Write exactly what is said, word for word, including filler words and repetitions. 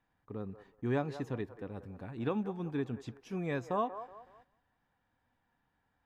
그런 요양시설이라든가 이런 부분들에 좀 집중해서